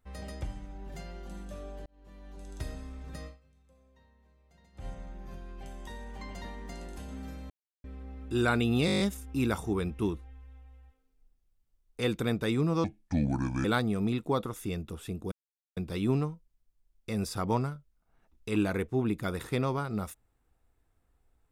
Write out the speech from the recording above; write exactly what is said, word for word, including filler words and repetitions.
La niñez y la juventud. El treinta y uno de octubre del año mil cuatrocientos cincuenta y uno, en Savona, en la República de Génova, nació